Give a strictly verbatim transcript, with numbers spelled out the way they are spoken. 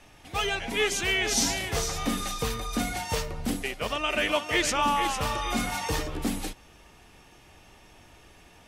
¡Soy el Crisis! Y toda la arreglo quizá.